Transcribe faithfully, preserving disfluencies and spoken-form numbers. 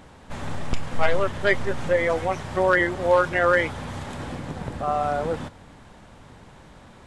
Alright, let's make this a, a one-story ordinary. Uh, let's